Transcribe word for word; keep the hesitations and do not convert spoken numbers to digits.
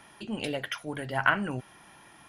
Gegenelektrode der Anode